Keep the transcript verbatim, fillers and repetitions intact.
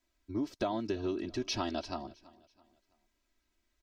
Move down the hill into Chinatown.